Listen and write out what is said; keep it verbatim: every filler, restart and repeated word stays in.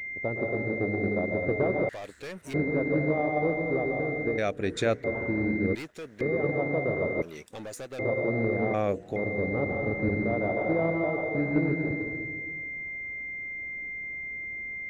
de apreciat de ambasada a coordonat utilizarea